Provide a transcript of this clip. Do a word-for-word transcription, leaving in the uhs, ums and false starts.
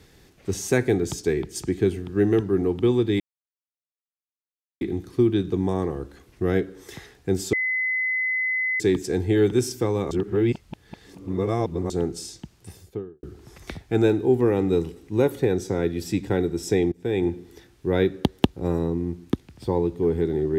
the second estates, because remember, nobility included the monarch, right? And so estates, and here this fella represents the third. And then over on the left-hand side, you see kind of the same thing, right? Um, so I'll go ahead and erase